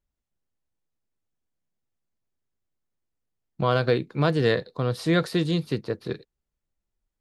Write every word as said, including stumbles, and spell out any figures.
まあなんか、マジで、この数学生人生ってやつ、